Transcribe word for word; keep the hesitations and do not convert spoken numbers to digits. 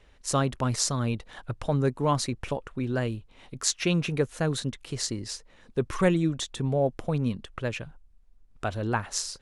Side by side upon the grassy plot we lay, exchanging a thousand kisses, the prelude to more poignant pleasure. But alas,